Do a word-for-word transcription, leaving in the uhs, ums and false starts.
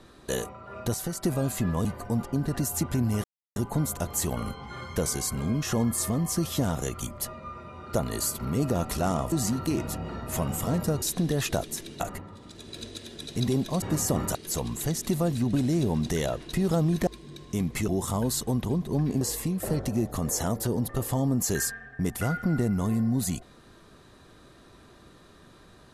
Äh, das Festival für Neug- und interdisziplinäre Kunstaktionen, das es nun schon zwanzig Jahre gibt. Dann ist mega klar, wo sie geht. Von Freitags in der Stadt, in den Ost bis Sonntag zum Festivaljubiläum der Pyramide im Pyrohaus und rundum ins vielfältige Konzerte und Performances mit Werken der neuen Musik.